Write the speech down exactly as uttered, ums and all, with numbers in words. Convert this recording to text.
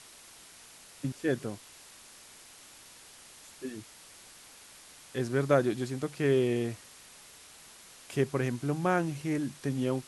Inquieto. Sí. Es verdad, yo, yo siento que, que, por ejemplo, Mangel tenía un